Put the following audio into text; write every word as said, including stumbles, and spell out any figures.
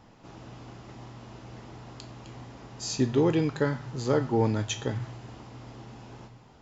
сидоренко за гоночка